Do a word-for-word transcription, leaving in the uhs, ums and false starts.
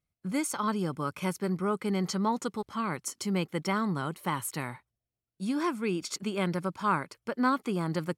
This audiobook has been broken into multiple parts to make the download faster. You have reached the end of a part, but not the end of the